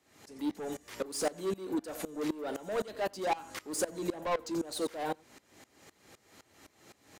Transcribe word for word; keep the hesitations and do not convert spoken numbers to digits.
ndipo usajili utafunguliwa. Na moja kati ya usajili ambao timu ya soka ya